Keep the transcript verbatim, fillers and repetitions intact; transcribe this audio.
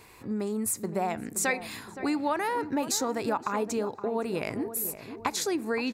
means for them. So we want to make sure that your ideal audience actually reads